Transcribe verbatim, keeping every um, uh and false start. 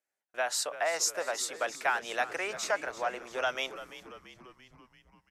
verso est, verso i Balcani e la Grecia, graduale miglioramento